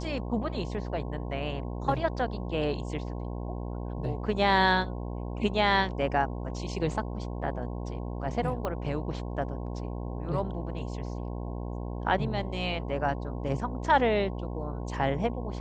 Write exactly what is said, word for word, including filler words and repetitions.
가지 부분이 있을 수가 있는데, 커리어적인 게 있을 수도 있고, 네. 뭐 그냥 그냥 내가 뭔가 지식을 쌓고 싶다든지, 뭔가 새로운 네. 거를 배우고 싶다든지, 뭐 이런 네. 부분이 있을 수 있고, 아니면은 내가 좀 내 성찰을 조금 잘 해보고 싶